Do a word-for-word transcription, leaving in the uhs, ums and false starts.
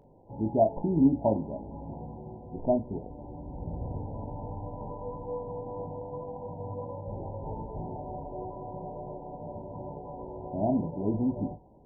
We've got two new party guys, essentially. And the Blazing Peak.